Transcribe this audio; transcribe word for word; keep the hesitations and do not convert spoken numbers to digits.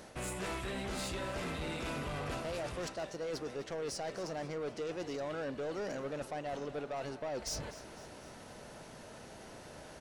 Hey, our first stop today is with Victoria Cycles, and I'm here with David, the owner and builder, and we're going to find out a little bit about his bikes.